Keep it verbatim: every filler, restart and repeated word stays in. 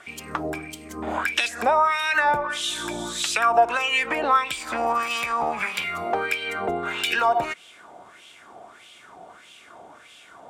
There's no one else, so the glory belongs to you, Lord.